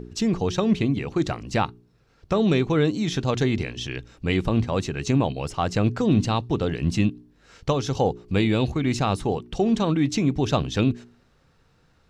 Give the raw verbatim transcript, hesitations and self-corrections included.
进口商品也会涨价。当美国人意识到这一点时，美方挑起的经贸摩擦将更加不得人心。到时候美元汇率下挫，通胀率进一步上升，